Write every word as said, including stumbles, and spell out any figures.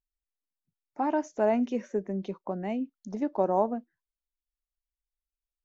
Пара стареньких ситеньких коней, дві корови.